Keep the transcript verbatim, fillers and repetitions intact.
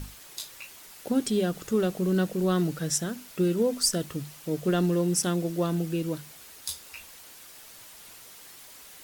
Kkooti yakutuula ku lunaku lwa Mukasa lwe lwokusatu okulamula omusango gwa Mugerwa.